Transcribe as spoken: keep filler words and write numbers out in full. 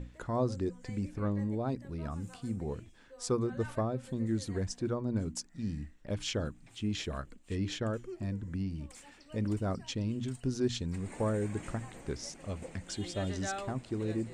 caused it to be thrown lightly on the keyboard, so that the five fingers rested on the notes E, F sharp, G sharp, A sharp, and B, and without change of position required the practice of exercises calculated